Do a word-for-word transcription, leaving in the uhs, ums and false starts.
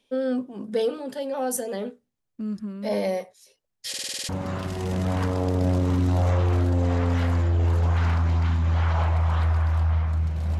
um, bem montanhosa, né? Uhum. É,